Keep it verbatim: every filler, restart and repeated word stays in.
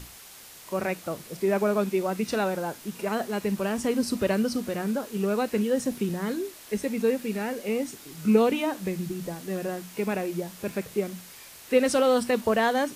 Correcto, estoy de acuerdo contigo, has dicho la verdad. Y que la temporada se ha ido superando, superando, y luego ha tenido ese final, ese episodio final es gloria bendita, de verdad, qué maravilla, perfección. Tiene solo dos temporadas